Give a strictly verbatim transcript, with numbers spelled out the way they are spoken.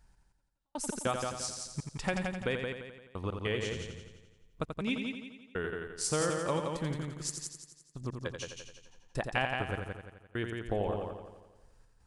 justice, intent baby of litigation, but neither serve only to increase the rich, to aggravate the poor.